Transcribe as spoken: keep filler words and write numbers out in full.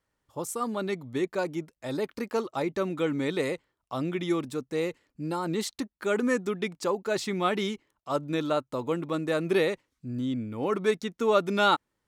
ಹೊಸ ಮನೆಗ್ ಬೇಕಾಗಿದ್ ಎಲೆಕ್ಟ್ರಿಕಲ್ ಐಟಮ್ಗಳ್ ಮೇಲೆ ಅಂಗ್ಡಿಯೋರ್ ಜೊತೆ ನಾನೆಷ್ಟ್ ಕಡ್ಮೆ ದುಡ್ಡಿಗ್ ಚೌಕಾಶಿ ಮಾಡಿ ಅದ್ನೆಲ್ಲ ತಗೊಂಡ್ಬಂದೆ ಅಂದ್ರೆ ನೀನ್ ನೋಡ್ಬೇಕಿತ್ತು ಅದ್ನ!